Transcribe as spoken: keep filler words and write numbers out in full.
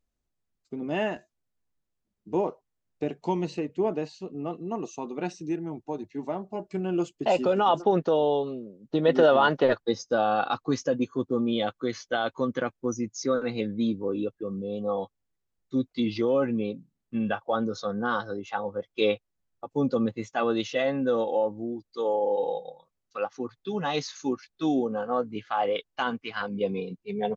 secondo me, boh, per come sei tu adesso, no- non lo so, dovresti dirmi un po' di più, vai un po' più nello Ecco, no, specifico. Cosa appunto mh, ti metto dimmi. davanti a questa, a questa dicotomia, a questa contrapposizione che vivo io più o meno tutti i giorni mh, da quando sono nato, diciamo, perché appunto come ti stavo dicendo ho avuto la fortuna e sfortuna, no, di fare tanti cambiamenti. Mi hanno